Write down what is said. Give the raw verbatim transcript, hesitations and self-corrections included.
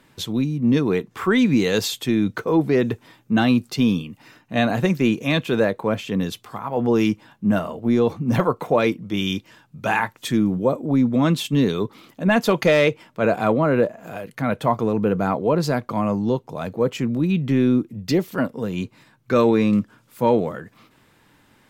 as we knew it previous to COVID nineteen? And I think the answer to that question is probably no. We'll never quite be back to what we once knew, and that's okay. But I wanted to uh, kind of talk a little bit about what is that going to look like? What should we do differently going forward?